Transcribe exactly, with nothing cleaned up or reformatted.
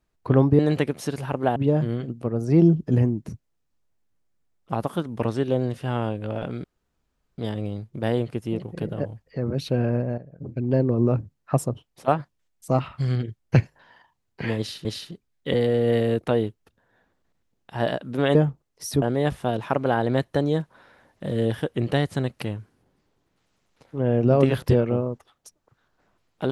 كولومبيا، ان انت جبت سيرة الحرب العالمية. البرازيل، الهند. اعتقد البرازيل لان فيها جو- يعني بهايم كتير وكده و... يا باشا، فنان والله، حصل. صح. صح. ماشي ماشي. إيه طيب. ه- بما ان يا السوق. العالمية فالحرب العالمية التانية إيه خ... انتهت سنة كام؟ آه، لا، قول اديك لي اختيارات. اختيارات.